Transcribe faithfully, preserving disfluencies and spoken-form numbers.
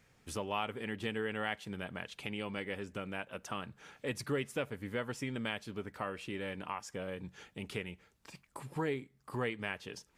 There's a lot of intergender interaction in that match. Kenny Omega has done that a ton. It's great stuff. If you've ever seen the matches with Hikaru Shida and Asuka and, and Kenny, great, great matches.